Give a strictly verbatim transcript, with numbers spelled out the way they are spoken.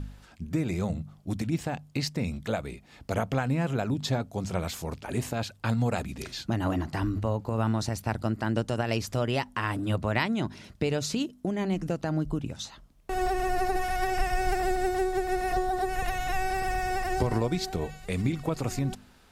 De León utiliza este enclave para planear la lucha contra las fortalezas almorávides. Bueno, bueno, tampoco vamos a estar contando toda la historia año por año, pero sí una anécdota muy curiosa. Por lo visto, en mil cuatrocientos...